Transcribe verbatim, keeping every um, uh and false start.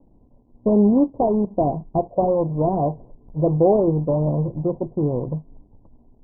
When Yucaipa acquired Ralph, the boys band disappeared.